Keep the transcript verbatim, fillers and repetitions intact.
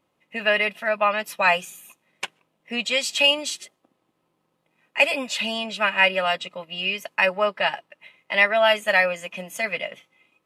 who voted for Obama twice, who just changed. I didn't change my ideological views. I woke up and I realized that I was a conservative.